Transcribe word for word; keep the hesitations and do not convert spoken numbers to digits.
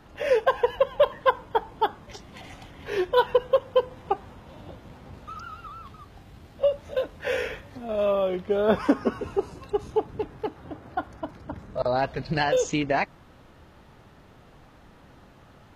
Oh god. Well, I did not see that.